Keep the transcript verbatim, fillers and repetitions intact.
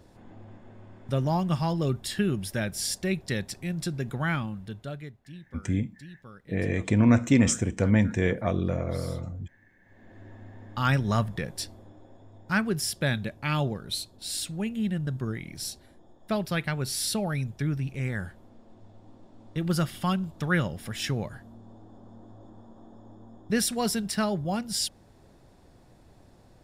The long hollow tubes that staked it into the ground dug it deeper, deeper eh, che non attiene strettamente al... I loved it. I would spend hours swinging in the breeze. Felt like I was soaring through the air. It was a fun thrill for sure. This was until one